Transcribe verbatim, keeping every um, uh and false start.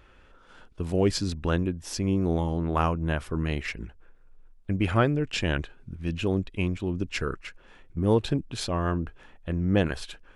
The voices blended, singing low and loud in affirmation. And behind their chant, the vigilant angel of the church, militant, disarmed, and menaced,